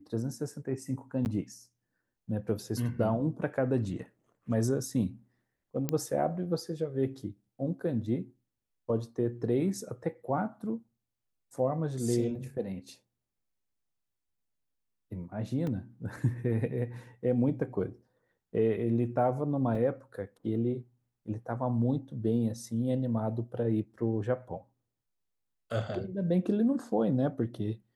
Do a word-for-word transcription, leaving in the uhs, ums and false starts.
trezentos e sessenta e cinco candis, né, para você estudar uhum. um para cada dia. Mas assim, quando você abre, você já vê que um candi pode ter três até quatro formas de ler Sim. ele diferente. Imagina, é, é muita coisa. É, ele estava numa época que ele ele estava muito bem assim, animado para ir para o Japão. Uhum. Ainda bem que ele não foi, né? Porque